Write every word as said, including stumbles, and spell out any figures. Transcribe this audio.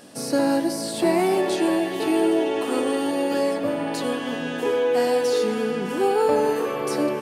Sort of stranger you grew into as you look to